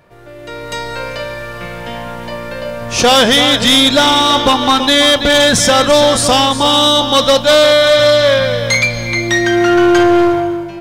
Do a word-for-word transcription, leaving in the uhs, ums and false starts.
शाही जिला बमने बेसरो सामा मददे